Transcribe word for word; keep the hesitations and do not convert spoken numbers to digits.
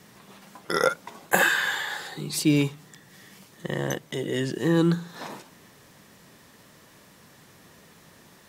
You see that it is in.